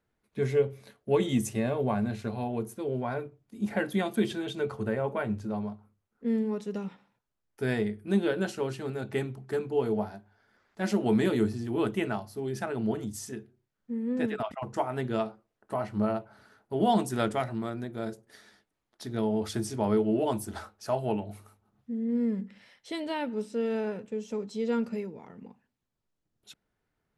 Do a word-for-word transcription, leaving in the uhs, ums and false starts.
就是我以前玩的时候，我记得我玩一开始印象最深的是那口袋妖怪，你知道吗？嗯，我知道。对，那个那时候是用那个 Game Game Boy 玩，但是我没有游戏机，我有电脑，所以我就下了个模拟器，在电嗯，脑上抓那个抓什么，我忘记了抓什么那个这个我神奇宝贝我忘记了，小火龙。嗯，现在不是就是手机上可以玩儿吗？